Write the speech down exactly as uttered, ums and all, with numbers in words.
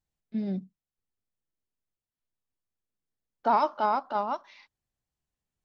Ừ, có có có